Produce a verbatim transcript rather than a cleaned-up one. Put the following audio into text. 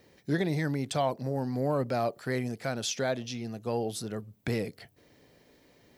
you're going to hear me talk more and more about creating the kind of strategy and the goals that are big.